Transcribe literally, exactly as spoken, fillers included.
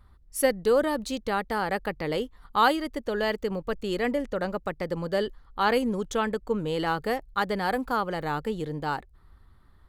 Sir Dorabji Tata அறக்கட்டளை ஆயிரத்து தொள்ளாயிரத்து முப்பத்தி இரண்டில் தொடங்கப்பட்டது முதல் அரை நூற்றாண்டுக்கும் மேலாக அதன் அறங்காவலராக இருந்தார்.